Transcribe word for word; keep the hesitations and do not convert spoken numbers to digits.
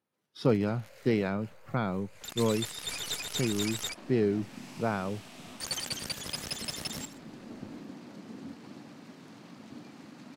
soia, deuawd, prawf, roes, teulu, byw, ddaw.